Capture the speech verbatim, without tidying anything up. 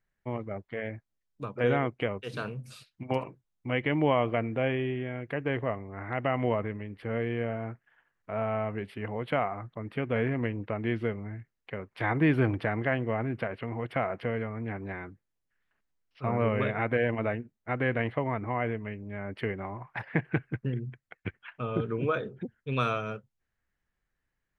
Thôi bảo kê. Bảo Đấy kê, là kiểu che chắn. mùa, mấy cái mùa gần đây, ờ, cách đây khoảng hai ba mùa thì mình chơi ờ, ờ, vị trí hỗ trợ, còn trước đấy thì mình toàn đi rừng ấy. Kiểu chán đi rừng chán canh quá thì chạy xuống hỗ trợ chơi cho nó nhàn nhàn, xong Ờ đúng rồi vậy. a đê mà đánh a đê đánh không hẳn hoi thì mình ờ, chửi nó. Ừ. Ờ đúng vậy. Nhưng mà